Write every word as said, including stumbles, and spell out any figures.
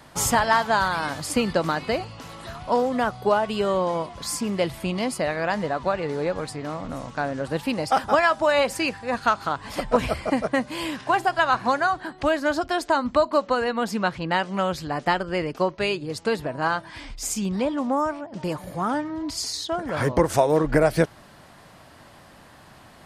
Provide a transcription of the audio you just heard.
Salada sin tomate o un acuario sin delfines. Será grande el acuario, digo yo, porque si no, no caben los delfines. Bueno, pues sí, jaja. Pues, cuesta trabajo, ¿no? Pues nosotros tampoco podemos imaginarnos la tarde de COPE, y esto es verdad, sin el humor de Juan Solo. Ay, por favor, gracias.